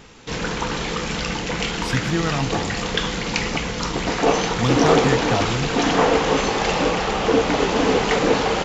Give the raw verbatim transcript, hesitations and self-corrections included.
Sicriu era în pod, mâncat de carne,